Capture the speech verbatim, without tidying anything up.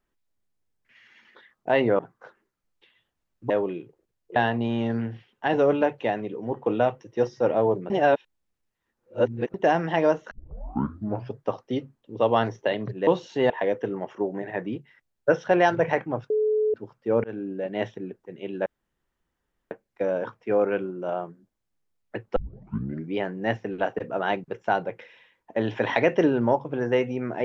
ايوه. بحاول يعني. عايز اقول لك يعني الامور كلها بتتيسر اول ما يعني انت اهم حاجه بس في التخطيط، وطبعا استعين بالله. بص، هي الحاجات اللي المفروغ منها دي، بس خلي عندك حكمه في في اختيار الناس اللي بتنقل لك، اختيار ال- الطريقة اللي بيها الناس اللي هتبقى معاك بتساعدك ال- في الحاجات المواقف اللي زي دي.